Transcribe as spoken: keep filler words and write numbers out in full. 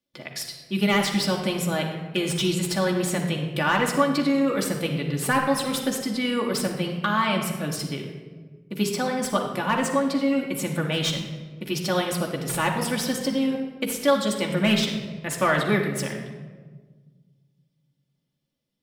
text. You can ask yourself things like, is Jesus telling me something God is going to do, or something the disciples were supposed to do, or something I am supposed to do? If he's telling us what God is going to do, it's information. If he's telling us what the disciples were supposed to do, it's still just information, as far as we're concerned.